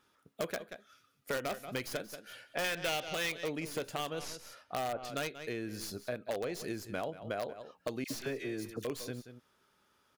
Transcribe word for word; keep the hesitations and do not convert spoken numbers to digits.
Okay. Okay. Fair enough. Fair enough. Makes sense. Makes sense. And uh, playing Elisa Thomas uh, tonight is, and always, is Mel. Mel. Elisa is the most